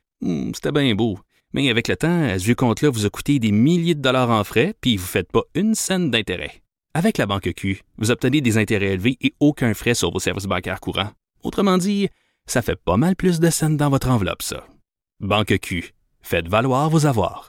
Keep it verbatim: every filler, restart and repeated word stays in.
Hum, c'était bien beau. Mais avec le temps, à ce vieux compte-là vous a coûté des milliers de dollars en frais, puis vous ne faites pas une scène d'intérêt. Avec la Banque Q, vous obtenez des intérêts élevés et aucun frais sur vos services bancaires courants. Autrement dit, ça fait pas mal plus de scènes dans votre enveloppe, ça. Banque Q, faites valoir vos avoirs.